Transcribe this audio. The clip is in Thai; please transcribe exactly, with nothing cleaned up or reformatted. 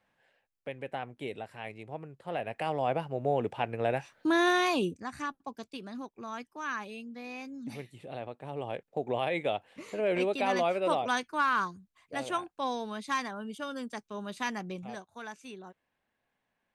เป็นไปตามเกรดราคาจริงๆเพราะมันเท่าไหร่นะเก้าร้อยป่ะโมโม่หรือพันหนึ่งแล้วนะไม่ราคาปกติมันหกร้อยกว่าเองเบนมันกินอะไรวะเก้าร้อยหกร้อยอีกเหรอถ้าทำไมนึกว่าเก้าไปกินอะไรร้อยไปตลอดหกร้อยกว่าแล้วช่วงเออโปรโมชั่นอ่ะมันมีช่วงหนึ่งจัดโปรโมชั่นอ่ะเบนเหลือคนละสี่ร้อย